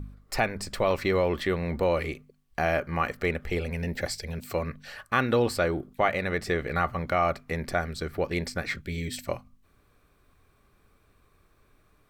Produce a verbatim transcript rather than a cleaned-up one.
ten to twelve year old young boy uh, might have been appealing and interesting and fun, and also quite innovative and avant-garde in terms of what the internet should be used for.